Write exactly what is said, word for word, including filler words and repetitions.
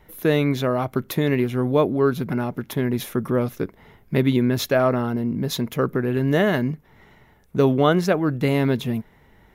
things are opportunities, or what words have been opportunities for growth that maybe you missed out on and misinterpreted. And then the ones that were damaging,